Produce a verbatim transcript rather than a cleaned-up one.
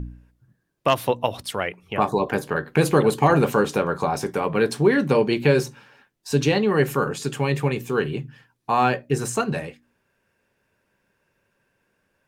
Buffalo. Oh, that's right. Yeah. Buffalo, Pittsburgh. Pittsburgh was part of the first ever Classic, though. But it's weird, though, because so January first of twenty twenty-three uh, is a Sunday.